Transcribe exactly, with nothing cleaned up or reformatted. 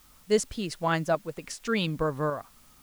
This piece winds up with extreme bravura.